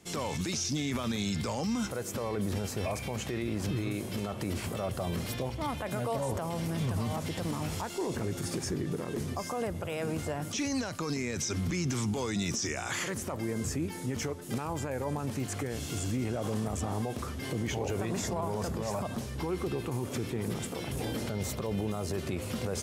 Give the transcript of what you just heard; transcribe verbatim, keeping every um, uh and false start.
To vysnívaný dom? Predstavovali by sme si aspoň štyri izby, na tých rátam sto. No tak okolo sto metrov, uh-huh. aby to mal. Akú lokalitu ste si vybrali? Okolie Prievidze. Či nakoniec byt v Bojniciach? Predstavujem si niečo naozaj romantické s výhľadom na zámok. To by šlo, že byť. To by šlo, to by šlo. Koľko do toho chcete investovať? Ten strop u nás je tých dvesto